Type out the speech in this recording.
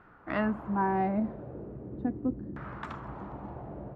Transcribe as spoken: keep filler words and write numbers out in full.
Is my checkbook.